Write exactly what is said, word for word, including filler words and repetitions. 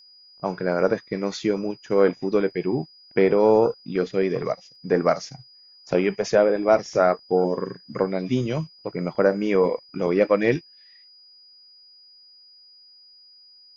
aunque la verdad es que no sigo mucho el fútbol de Perú, pero yo soy del Barça, del Barça. O sea, yo empecé a ver el Barça por Ronaldinho, porque mi mejor amigo lo veía con él.